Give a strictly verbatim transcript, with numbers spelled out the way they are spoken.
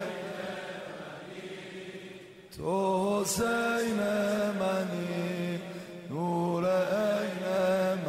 تو حسین منی، نور عین